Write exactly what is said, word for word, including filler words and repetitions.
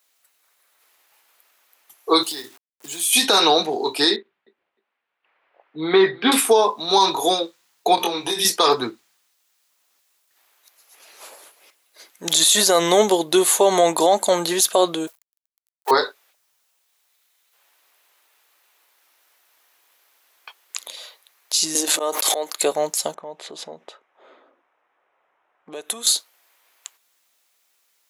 Ok. Je suis un nombre, ok, mais deux fois moins grand quand on me divise par deux. Je suis un nombre deux fois moins grand quand on me divise par deux. Ouais. dix, vingt, trente, quarante, cinquante, soixante. Bah tous.